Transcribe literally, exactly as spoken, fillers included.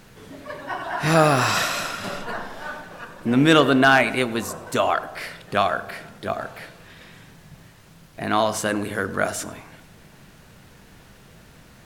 In the middle of the night, it was dark, dark, dark. And all of a sudden, we heard wrestling.